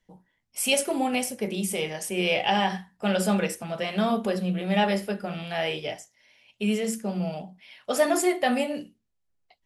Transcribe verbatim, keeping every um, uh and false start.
Sí es común eso que dices, así de, ah, con los hombres, como de, no, pues mi primera vez fue con una de ellas. Y dices como, o sea, no sé, también.